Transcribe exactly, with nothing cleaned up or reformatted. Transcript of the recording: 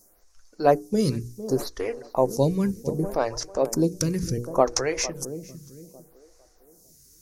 Like Maine, the state of Vermont defines public benefit corporations.